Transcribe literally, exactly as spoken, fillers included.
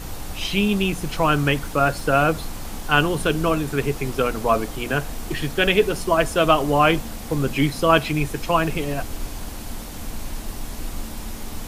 she needs to try and make first serves and also not into the hitting zone of Rybakina. If she's going to hit the slice serve out wide from the juice side, she needs to try and hit it